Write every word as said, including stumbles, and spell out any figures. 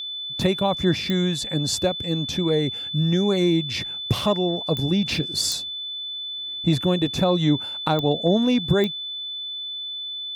take off your shoes and step into a new age puddle of leeches. He's going to tell you, I will only break